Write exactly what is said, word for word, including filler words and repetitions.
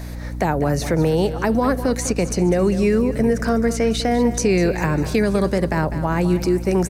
that was for me. I want folks to get to know you in this conversation, to um, hear a little bit about why you do things